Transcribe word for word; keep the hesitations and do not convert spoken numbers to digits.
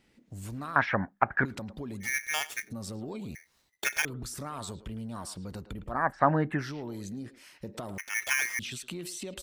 в нашем открытом поле нозологии, который бы сразу применялся бы этот препарат, самые тяжелые из них это все